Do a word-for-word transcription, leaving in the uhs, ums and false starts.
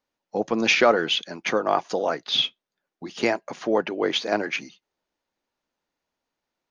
Open the shutters and turn off the lights. We can't afford to waste energy.